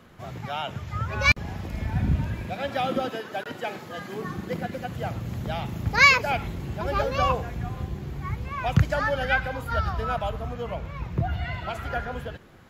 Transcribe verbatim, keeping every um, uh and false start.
Tekan. Jangan jauh-jauh jadi jang. Dekat-dekat tiang. Ya. Tekan. Jangan jauh-jauh. Pastikan mulanya kamu sudah didengar baru kamu dorong. Pastikan kamu sudah